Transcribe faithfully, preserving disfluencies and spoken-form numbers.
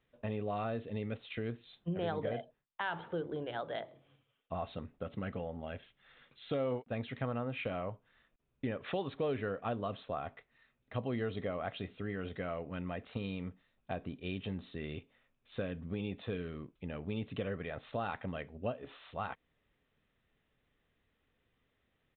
Any lies? Any mistruths? Nailed it. Absolutely nailed it. Awesome. That's my goal in life. So thanks for coming on the show. You know, full disclosure, I love Slack. A couple of years ago, actually three years ago, when my team at the agency said, we need to, you know, we need to get everybody on Slack. I'm like, what is Slack?